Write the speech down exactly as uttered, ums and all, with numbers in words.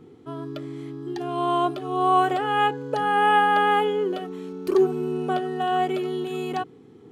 L'amore